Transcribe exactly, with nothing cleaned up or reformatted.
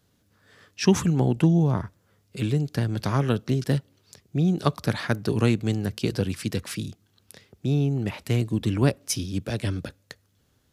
شوف الموضوع اللي انت متعرض ليه ده مين اكتر حد قريب منك يقدر يفيدك فيه، مين محتاجه دلوقتي يبقى جنبك.